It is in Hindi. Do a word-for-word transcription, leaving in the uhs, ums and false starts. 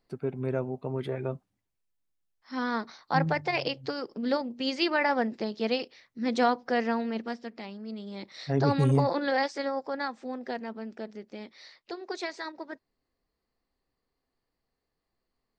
तो फिर मेरा वो कम हो जाएगा। हाँ, और पता है एक हम्म। तो लोग बिज़ी बड़ा बनते हैं कि अरे! मैं जॉब कर रहा हूँ, मेरे पास तो टाइम ही नहीं है। टाइम तो ही हम नहीं उनको है। उन लो ऐसे लोगों को ना फ़ोन करना बंद कर देते हैं। तुम कुछ ऐसा हमको बत